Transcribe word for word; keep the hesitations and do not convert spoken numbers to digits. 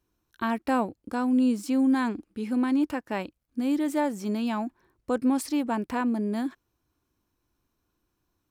आर्टआव गावनि जिउनां बिहोमानि थाखाय नैरोजा जिनैआव पद्मश्री बान्था मोननो